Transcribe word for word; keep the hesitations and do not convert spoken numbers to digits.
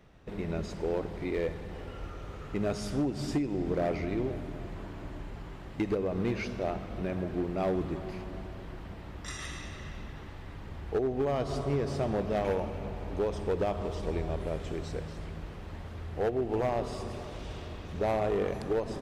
i na skorpije i na svu silu vražiju i da vam ništa ne mogu nauditi. Ovu vlast nije samo dao Gospod apostolima, braćo i sestre. Ovu vlast daje Gospod